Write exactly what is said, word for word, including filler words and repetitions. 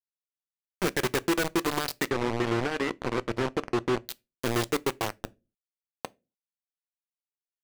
La caricatura antinomàstica del milionari el representa fotut, com és de què paga.